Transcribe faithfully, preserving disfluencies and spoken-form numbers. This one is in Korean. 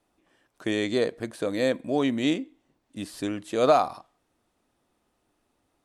그에게 백성의 모임이 있을지어다.